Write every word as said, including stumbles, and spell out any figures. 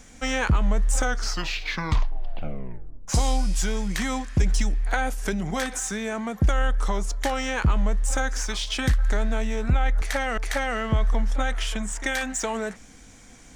Yeah, I'm a Texas chick. Who do you think you effing with? See, I'm a third coast boy, yeah, I'm a Texas chick. I know you like caramel complexion skin, so let